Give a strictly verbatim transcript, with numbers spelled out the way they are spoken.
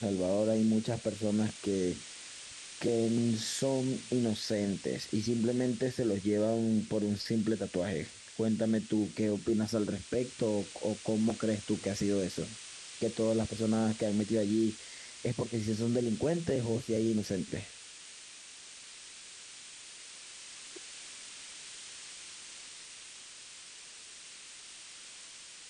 Salvador hay muchas personas que, que son inocentes y simplemente se los llevan por un simple tatuaje. Cuéntame tú qué opinas al respecto o, o cómo crees tú que ha sido eso. Que todas las personas que han metido allí es porque si son delincuentes o si hay inocentes.